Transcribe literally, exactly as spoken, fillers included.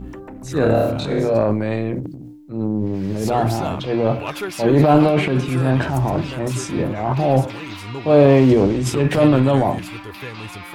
是的，这个没，嗯，没办法，这个我一般都是提前看好天气，然后会有一些专门的网